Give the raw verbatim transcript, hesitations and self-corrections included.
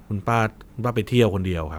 คุณป้าคุณป้าไปเที่ยวคนเดียวครับ